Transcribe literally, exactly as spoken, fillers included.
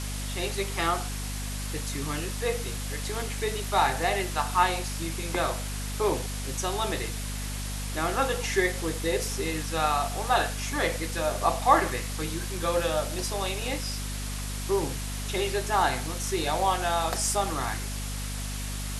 change the count to two hundred fifty, or two hundred fifty-five. That is the highest you can go. Boom, it's unlimited. Now another trick with this is, uh, well not a trick, it's a, a part of it, but you can go to miscellaneous, boom, change the time. Let's see, I want uh, sunrise.